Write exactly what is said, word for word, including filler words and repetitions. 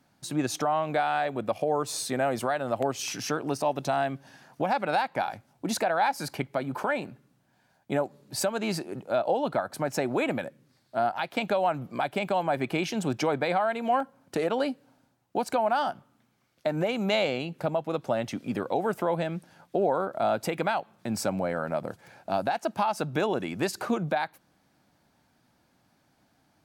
to be the strong guy with the horse, you know, he's riding the horse sh- shirtless all the time. What happened to that guy? We just got our asses kicked by Ukraine. You know, some of these uh, oligarchs might say, wait a minute, uh, I can't go on I can't go on my vacations with Joy Behar anymore to Italy? What's going on? And they may come up with a plan to either overthrow him or uh, take him out in some way or another. Uh, that's a possibility. This could back